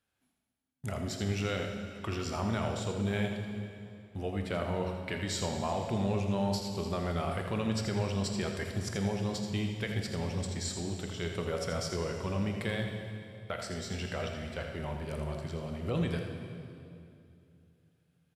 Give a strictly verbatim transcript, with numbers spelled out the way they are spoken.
Ja myslím, že akože za mňa osobne vo výťahoch, keby som mal tú možnosť, to znamená ekonomické možnosti a technické možnosti, technické možnosti sú, takže je to viacej asi o ekonomike, tak si myslím, že každý výťah by mal byť aromatizovaný. Veľmi de-